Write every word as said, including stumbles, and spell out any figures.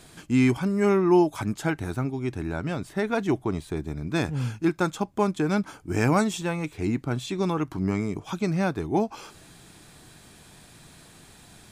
이 환율로 관찰 대상국이 되려면 세 가지 요건이 있어야 되는데 음. 일단 첫 번째는 외환 시장에 개입한 시그널을 분명히 확인해야 되고